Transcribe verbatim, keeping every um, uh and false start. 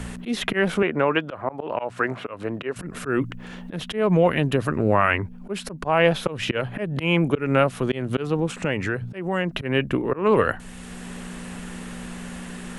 He scarcely noted the humble offerings of indifferent fruit, and still more indifferent wine, which the pious Sophia had deemed good enough for the invisible stranger they were intended to allure.